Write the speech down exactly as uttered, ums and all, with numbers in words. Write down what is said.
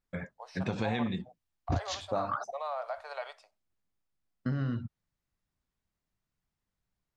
انت والشرقاوي. فاهمني. ايوه يا باشا، ف انا اصل انا الاكل ده لعبتي. مم.